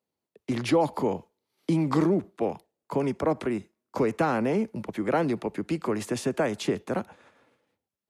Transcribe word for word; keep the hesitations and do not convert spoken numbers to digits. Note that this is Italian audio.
il gioco in gruppo con i propri coetanei, un po' più grandi, un po' più piccoli, stessa età, eccetera,